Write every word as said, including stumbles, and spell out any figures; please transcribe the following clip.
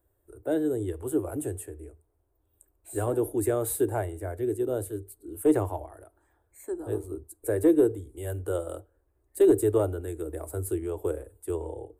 但是呢也不是完全确定，然后就互相试探一下，这个阶段是非常好玩的。是的，在这个里面的这个阶段的那个两三次约会就